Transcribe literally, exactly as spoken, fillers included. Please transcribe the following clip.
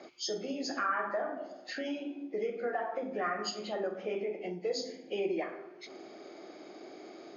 So these are the three reproductive glands which are located in this area.